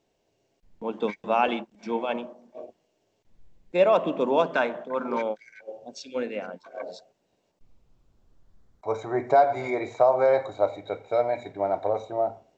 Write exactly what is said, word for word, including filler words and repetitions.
molto validi, giovani, però tutto ruota intorno a Simone De Angelis. Possibilità di risolvere questa situazione settimana prossima?